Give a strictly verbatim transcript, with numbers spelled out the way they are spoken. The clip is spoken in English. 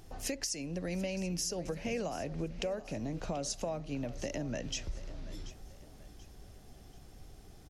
Fixing the remaining silver halide would darken and cause fogging of the image.